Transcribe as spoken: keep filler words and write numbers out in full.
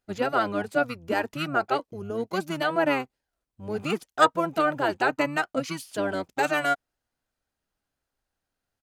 म्हजे वांगडचो विद्यार्थी म्हाका उलोवंकच दिना मरे, मदींच आपूण तोंड घालता तेन्ना अशी सणकता जाणा.